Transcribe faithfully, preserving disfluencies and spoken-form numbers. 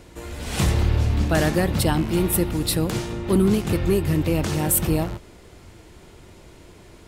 पर अगर चैंपियन से पूछो उन्होंने कितने घंटे अभ्यास किया,